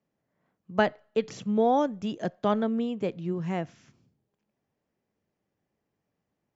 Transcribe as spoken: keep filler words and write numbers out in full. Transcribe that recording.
but it's more the autonomy that you have